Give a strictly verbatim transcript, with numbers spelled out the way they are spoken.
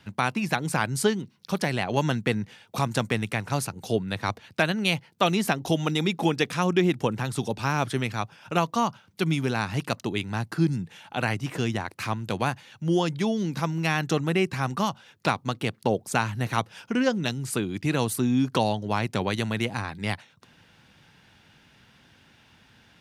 ปาร์ตี้สังสรรค์ซึ่งเข้าใจแหละว่ามันเป็นความจำเป็นในการเข้าสังคมนะครับแต่นั้นไงตอนนี้สังคมมันยังไม่ควรจะเข้าด้วยเหตุผลทางสุขภาพใช่ไหมครับเราก็จะมีเวลาให้กับตัวเองมากขึ้นอะไรที่เคยอยากทำแต่ว่ามัวยุ่งทำงานจนไม่ได้ทำก็กลับมาเก็บตกซะนะครับเรื่องหนังสือที่เราซื้อกองไว้แต่ว่ายังไม่ได้อ่านเนี่ย